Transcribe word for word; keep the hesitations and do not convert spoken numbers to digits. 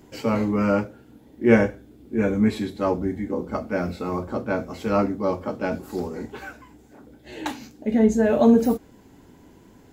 So uh, yeah, yeah, the missus told me you've got to cut down, so I cut down. I said, only well, I cut down to four then. Okay, so on the top.